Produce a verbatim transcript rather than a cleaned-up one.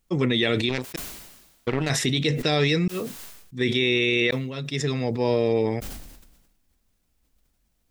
Bueno, ya lo que iba a hacer por una serie que estaba viendo, de que un weón que dice como por